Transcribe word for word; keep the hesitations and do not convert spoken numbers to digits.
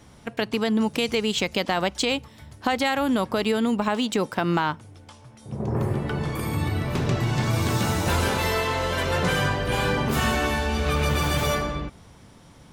પ્રતિબંધ મૂકે તેવી શક્યતા વચ્ચે હજારો નોકરીઓનું ભાવિ જોખમમાં.